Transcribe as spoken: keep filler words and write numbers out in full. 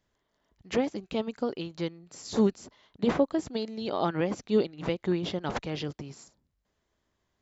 Dressed in chemical agent suits, they focus mainly on rescue and evacuation of casualties.